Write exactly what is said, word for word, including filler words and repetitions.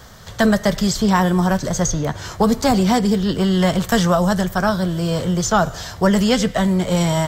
تم التركيز فيها على المهارات الأساسية، وبالتالي هذه الفجوة أو هذا الفراغ اللي اللي صار والذي يجب أن